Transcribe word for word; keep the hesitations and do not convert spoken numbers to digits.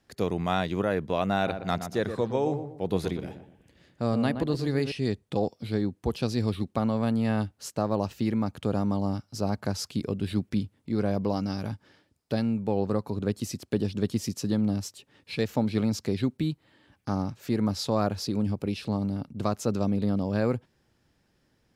ktorú má Juraj Blanár nad Terchovou, podozrivé? Najpodozrivejšie je to, že ju počas jeho županovania stávala firma, ktorá mala zákazky od župy Juraja Blanára. Ten bol v rokoch dvetisícpäť až dvetisícsedemnásť šéfom žilinskej župy a firma Soar si u neho prišla na dvadsaťdva miliónov eur.